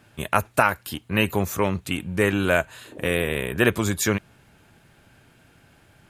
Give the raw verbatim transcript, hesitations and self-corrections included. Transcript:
attacchi nei confronti del, eh, delle posizioni